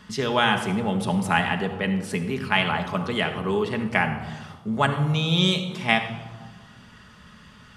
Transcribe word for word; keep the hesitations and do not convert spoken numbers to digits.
เชื่อว่าสิ่งที่ผมสงสัยอาจจะเป็นสิ่งที่ใครหลายคนก็อยากรู้เช่นกันวันนี้แขก